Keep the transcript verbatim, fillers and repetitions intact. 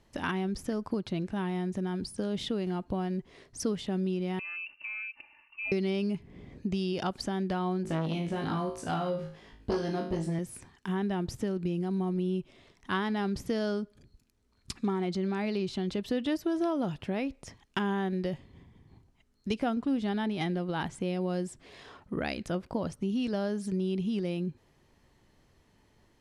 I am still coaching clients and I'm still showing up on social media, learning the ups and downs, the ins and outs of building a business. And I'm still being a mommy, and I'm still managing my relationship. So it just was a lot, right? And the conclusion at the end of last year was, right, of course, the healers need healing.